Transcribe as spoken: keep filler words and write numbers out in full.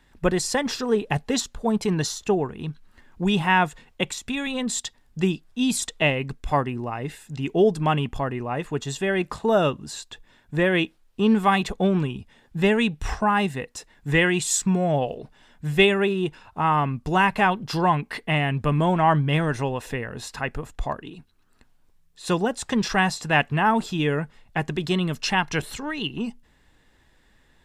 But essentially, at this point in the story, we have experienced the East Egg party life, the old money party life, which is very closed, very invite-only, very private, very small, very um, blackout drunk and bemoan our marital affairs type of party. So let's contrast that now here at the beginning of chapter three,